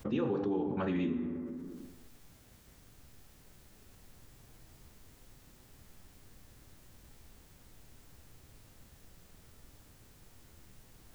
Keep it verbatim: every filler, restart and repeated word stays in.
o estuvo más dividido?